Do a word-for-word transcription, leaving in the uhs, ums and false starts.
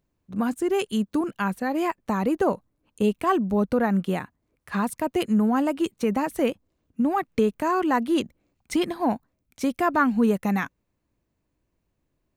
ᱢᱟᱥᱤᱨᱮ ᱤᱛᱩᱱ ᱟᱥᱲᱟ ᱨᱮᱭᱟᱜ ᱛᱟᱹᱨᱤ ᱫᱚ ᱮᱠᱟᱞ ᱵᱚᱛᱚᱨᱟᱱ ᱜᱮᱭᱟ, ᱠᱷᱟᱥ ᱠᱟᱛᱮᱫ ᱱᱚᱶᱟ ᱞᱟᱹᱜᱤᱫ ᱪᱮᱫᱟᱜ ᱥᱮ ᱱᱚᱶᱟ ᱴᱮᱠᱟᱣ ᱞᱟᱹᱜᱤᱫ ᱪᱮᱫ ᱦᱚᱸ ᱪᱮᱠᱟ ᱵᱟᱝ ᱦᱩᱭ ᱟᱠᱟᱱᱟ ᱾